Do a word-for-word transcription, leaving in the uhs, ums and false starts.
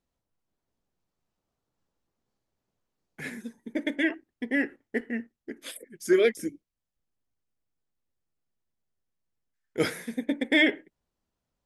C'est vrai que c'est...